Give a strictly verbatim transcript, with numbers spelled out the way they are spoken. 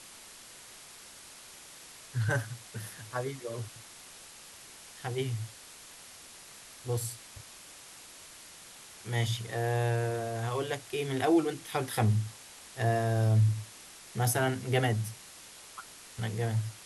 حبيبي والله. حبيبي. بص. ماشي، أه هقول لك ايه من الاول وانت تحاول تخمن. أه مثلا جماد. لا، جماد.